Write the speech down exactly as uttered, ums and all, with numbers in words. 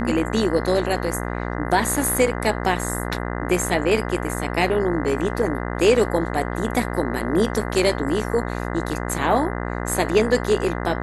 que les digo todo el rato es, ¿vas a ser capaz de saber que te sacaron un bebito entero, con patitas, con manitos, que era tu hijo, y que chao, sabiendo que el papá